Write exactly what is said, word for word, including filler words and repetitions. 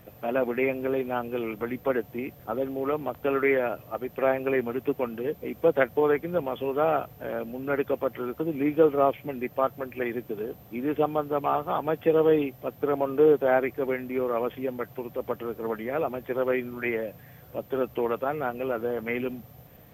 பல விடயங்களை நாங்கள் வெளிப்படுத்தி அதன் மூலம் மக்களுடைய அபிப்பிராயங்களையும் எடுத்துக்கொண்டு இப்ப தற்போதைக்கு இந்த மசோதா முன்னெடுக்கப்பட்டிருக்குது. லீகல் டிராஃப்ட்மென்ட் டிபார்ட்மெண்ட்ல இருக்குது. இது சம்பந்தமாக அமைச்சரவை பத்திரம் ஒன்று தயாரிக்க வேண்டிய ஒரு அவசியம் வற்புறுத்தப்பட்டிருக்கிறபடியால் அமைச்சரவையினுடைய பத்திரத்தோடு தான் நாங்கள் அதை மேலும்